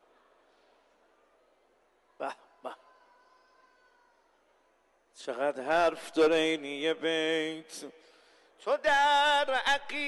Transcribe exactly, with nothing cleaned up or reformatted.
به به چقدر حرف داره این یه بیت تو در عقیده